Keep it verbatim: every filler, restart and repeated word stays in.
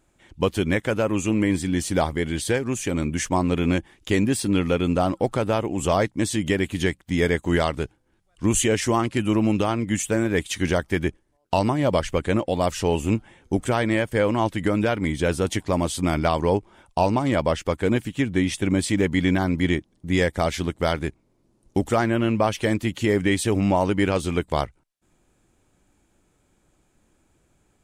Batı ne kadar uzun menzilli silah verirse Rusya'nın düşmanlarını kendi sınırlarından o kadar uzağa etmesi gerekecek diyerek uyardı. Rusya şu anki durumundan güçlenerek çıkacak dedi. Almanya Başbakanı Olaf Scholz'un Ukrayna'ya F on altı göndermeyeceğiz açıklamasına Lavrov, Almanya Başbakanı fikir değiştirmesiyle bilinen biri diye karşılık verdi. Ukrayna'nın başkenti Kiev'de ise hummalı bir hazırlık var.